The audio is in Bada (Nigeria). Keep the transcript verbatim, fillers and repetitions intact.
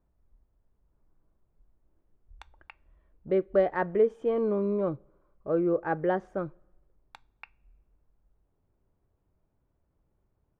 Bekpe ablesien nonyon oyo ablasan.